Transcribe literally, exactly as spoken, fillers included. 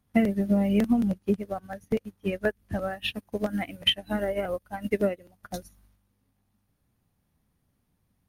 bibayeho mu gihe bamaze igihe batabasha kubona imishahara yabo kandi bari mu kazi